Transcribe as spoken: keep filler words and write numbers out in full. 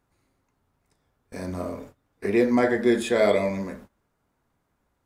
And uh, they didn't make a good shot on him.